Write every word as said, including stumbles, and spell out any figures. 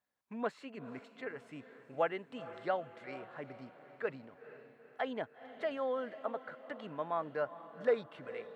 ꯃꯁꯤꯒꯤ ꯃꯤꯛꯁꯆꯔ ꯑꯁꯤ ꯋꯥꯔꯦꯟꯇꯤ ꯌꯥꯎꯗ꯭ꯔꯦ ꯍꯥꯏꯕꯗꯤ ꯀꯔꯤꯅꯣ? ꯑꯩꯅ ꯆꯌꯣꯜ ꯑꯃꯈꯛꯇꯒꯤ ꯃꯃꯥꯡꯗ ꯂꯩꯈꯤꯕꯅꯦ!